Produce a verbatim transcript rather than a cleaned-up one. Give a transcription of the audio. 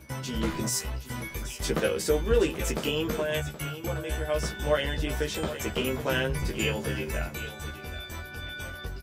you can see each of those. So really, it's a game plan. You want to make your house more energy efficient, it's a game plan to be able to do that.